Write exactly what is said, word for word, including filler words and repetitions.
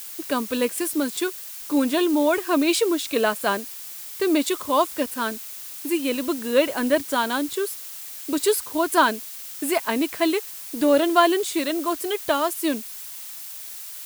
کمپلیکسس منٛز چھ كوٗنجل موڑ ہمیشہٕ مشکل آسان، تہٕ مےٚ چھ خوف گژھان ز ییٚلہ بہٕ گٲڑۍ انٛدر ژانان چھس بہٕ چھس کھوژان ز انہِ كھلہِ دورن والین شرین گوٚژھ نہٕ ٹاس یُن۔